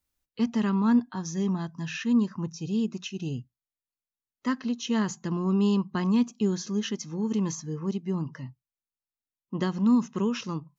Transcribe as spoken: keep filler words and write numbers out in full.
Это роман о взаимоотношениях матерей и дочерей. Так ли часто мы умеем понять и услышать вовремя своего ребенка? Давно, в прошлом,